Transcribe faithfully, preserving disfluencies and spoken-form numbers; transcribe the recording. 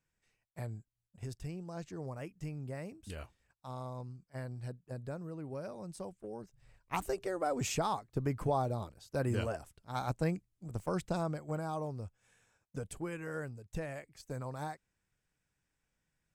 And his team last year won eighteen games. Yeah. Um, and had, had done really well and so forth. I think everybody was shocked, to be quite honest, that he yeah. left. I, I think the first time it went out on the, the Twitter and the text and on Act